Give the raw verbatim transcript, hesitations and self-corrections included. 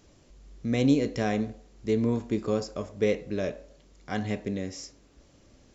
many A time they move because of bad blood unhappiness